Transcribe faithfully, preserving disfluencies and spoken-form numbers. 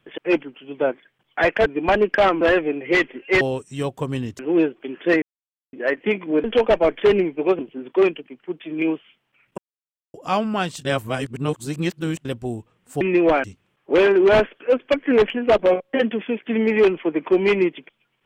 able to do that. I can't, the money comes, I haven't heard for your community who has been trained. I think we'll talk about training because it's going to be put in use. How much have I been for anyone? Well, we are expecting at least about ten to fifteen million for the community.